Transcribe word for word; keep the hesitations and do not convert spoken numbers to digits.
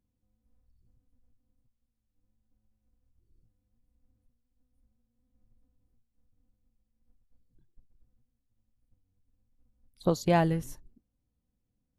Sociales.